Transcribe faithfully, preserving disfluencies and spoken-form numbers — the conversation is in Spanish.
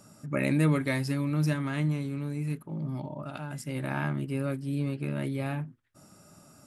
Sorprende porque a veces uno se amaña y uno dice como, "Joda, será, me quedo aquí, me quedo allá".